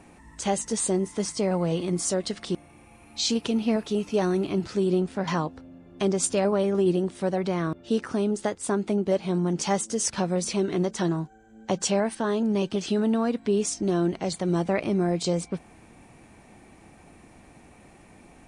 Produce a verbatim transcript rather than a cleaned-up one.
Tess ascends the stairway in search of Keith. She can hear Keith yelling and pleading for help, and a stairway leading further down. He claims that something bit him when Tess discovers him in the tunnel. A terrifying naked humanoid beast known as the Mother emerges before